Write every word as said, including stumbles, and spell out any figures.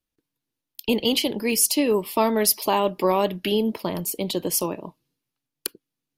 In ancient Greece too, farmers ploughed broad bean plants into the soil.